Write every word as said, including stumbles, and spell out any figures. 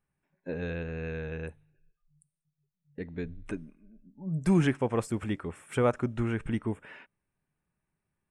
yy, jakby d- dużych po prostu plików. W przypadku dużych plików